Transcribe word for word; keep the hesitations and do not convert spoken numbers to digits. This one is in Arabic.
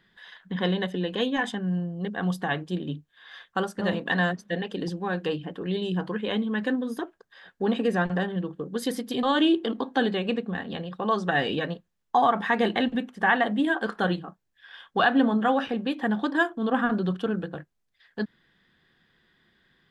نخلينا في اللي جاي عشان نبقى مستعدين ليه. خلاص كده، اه. يبقى انا استناكي الاسبوع الجاي، هتقولي لي هتروحي انهي مكان بالظبط ونحجز عند انهي دكتور. بصي يا ستي، اختاري القطه اللي تعجبك، ما يعني خلاص بقى، يعني اقرب حاجه لقلبك تتعلق بيها اختاريها. وقبل ما نروح البيت هناخدها ونروح عند دكتور البيطري.